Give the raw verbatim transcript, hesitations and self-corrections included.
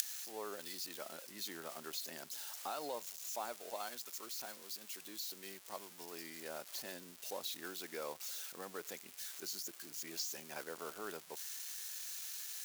simpler and easy to, easier to understand. I love Five Whys. The first time it was introduced to me, probably uh, ten plus years ago, I remember thinking, this is the goofiest thing I've ever heard of before.